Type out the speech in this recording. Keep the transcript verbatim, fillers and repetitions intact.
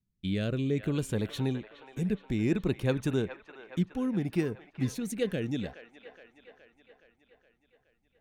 P R എല്ലിലേക്കുള്ള സെലക്ഷനിൽ എന്റെ പേര് പ്രഖ്യാപിച്ചത് ഇപ്പോഴും എനിക്ക് വിശ്വസിക്കാൻ കഴിഞ്ഞില്ല.